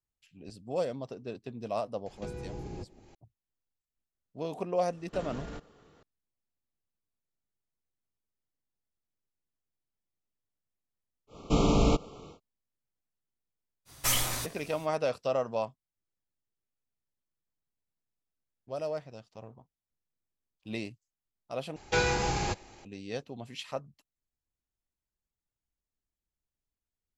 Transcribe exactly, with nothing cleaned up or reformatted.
في الاسبوع، يا اما تقدر تمضي العقد ابو خمس ايام في الاسبوع، وكل واحد ليه ثمنه. تفتكري كام واحد هيختار اربعة؟ ولا واحد هيختار اربعة. ليه؟ علشان كليات ومفيش حد